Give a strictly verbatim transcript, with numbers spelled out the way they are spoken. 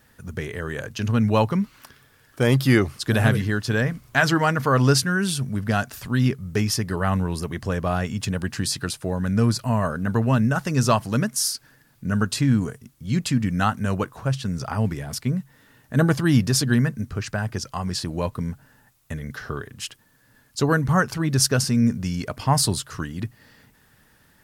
the Bay Area. Gentlemen, welcome. Thank you. It's good to have you here today. As a reminder for our listeners, we've got three basic ground rules that we play by each and every Truth Seekers Forum, and those are, number one, nothing is off limits. Number two, you two do not know what questions I will be asking. And number three, disagreement and pushback is obviously welcome and encouraged. So we're in part three discussing the Apostles' Creed.